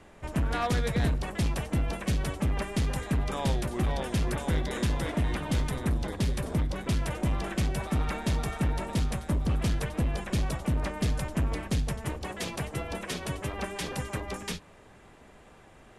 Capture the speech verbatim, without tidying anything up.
Now wave again. No, no, no, again, again,